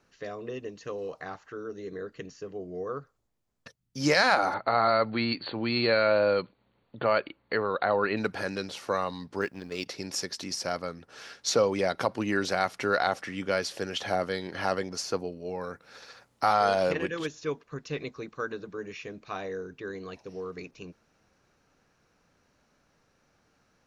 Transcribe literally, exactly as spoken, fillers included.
founded until after the American Civil War? Yeah, uh, we so we uh, got our, our independence from Britain in eighteen sixty-seven. So yeah, a couple years after after you guys finished having having the Civil War. Uh, well, Canada which, was still technically part of the British Empire during like the War of eighteen.